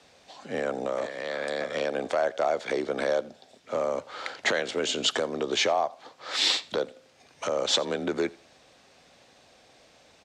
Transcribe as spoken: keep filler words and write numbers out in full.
And, uh, and, and in fact, I've even had uh, transmissions come into the shop that uh, some individual